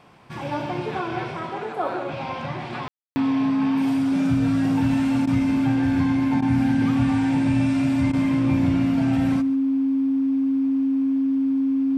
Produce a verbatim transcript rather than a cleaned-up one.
哎呦，但是我们啥都走不了呀。